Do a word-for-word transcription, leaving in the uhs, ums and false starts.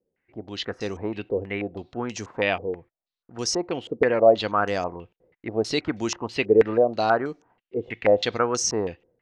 que busca ser o rei do torneio do Punho de Ferro. Você que é um super-herói de amarelo. E você que busca um segredo lendário, este cast é pra você.